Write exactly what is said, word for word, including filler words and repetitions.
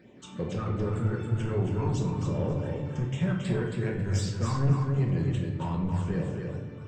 Upon fulfilled Rosenthal, the captive had an historic image on film.